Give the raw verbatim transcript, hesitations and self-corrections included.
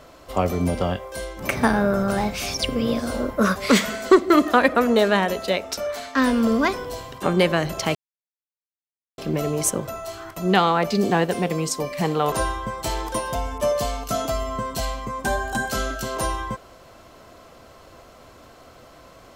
Fibre in my diet. Cholesterol. No, I've never had it checked. Um, what? I've never taken Metamucil. No, I didn't know that Metamucil can lower.